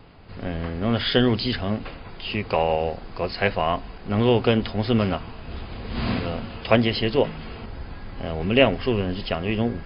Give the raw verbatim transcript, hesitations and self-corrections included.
嗯，能深入基层去搞搞采访，能够跟同事们呢，呃，团结协作。呃，我们练武术呢是讲究一种武